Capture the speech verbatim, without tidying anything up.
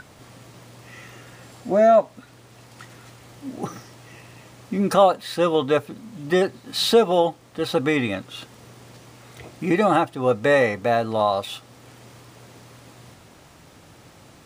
Well, you can call it civil dif di civil disobedience. You don't have to obey bad laws.